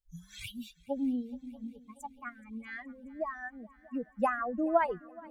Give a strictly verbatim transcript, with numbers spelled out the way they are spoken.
พรุ่งนี้เป็นหยุดราชการนะรู้ยังหยุดยาวด้วย